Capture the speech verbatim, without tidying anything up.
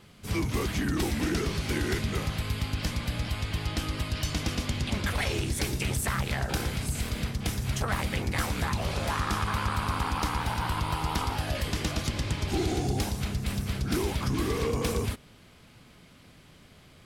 The vacuum within, in crazy desires, driving down the line. Oh, look rough.